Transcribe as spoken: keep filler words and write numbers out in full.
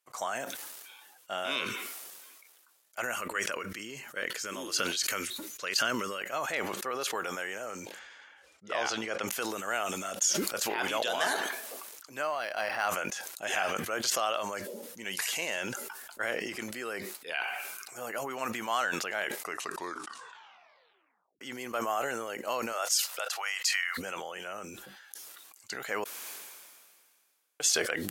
a client. Um, mm. I don't know how great that would be, right? Because then all of a sudden it just comes playtime where they're like, oh, hey, we'll throw this word in there, you know, and yeah. all of a sudden you got them fiddling around, and that's that's what Have we don't you done want. That? No, I, I haven't. I yeah. haven't. But I just thought, I'm like, you know, you can, right? You can be like, yeah. They're like, oh, we want to be modern. It's like, all right, click, click, click. What you mean by modern? And they're like, oh, no, that's that's way too minimal, you know? And it's like, okay, well, like